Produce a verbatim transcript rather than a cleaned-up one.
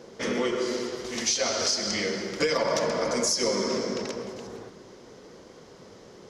voi riusciate a seguire. Però, attenzione,